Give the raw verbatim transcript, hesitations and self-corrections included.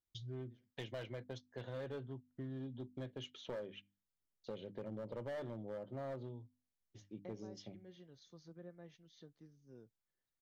de, tens mais metas de carreira do que, do que metas pessoais. Ou seja, ter um bom trabalho, um bom ordenado e, e é coisas mais, assim. Imagina, se for saber, é mais no sentido de